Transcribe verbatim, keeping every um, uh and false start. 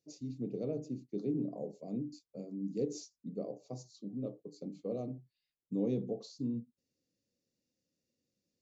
mit relativ geringem Aufwand ähm, jetzt, die wir auch fast zu hundert Prozent fördern, neue Boxen